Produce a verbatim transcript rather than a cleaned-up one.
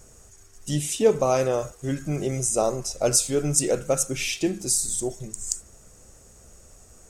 Die Vierbeiner wühlten im Sand, als würden sie etwas Bestimmtes suchen.